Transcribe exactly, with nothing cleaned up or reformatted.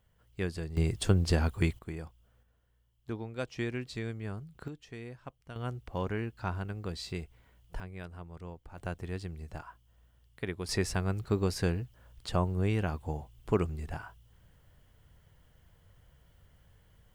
여전히 존재하고 있고요. 누군가 죄를 지으면 그 죄에 합당한 벌을 가하는 것이 당연함으로 받아들여집니다. 그리고 세상은 그것을 정의라고 부릅니다.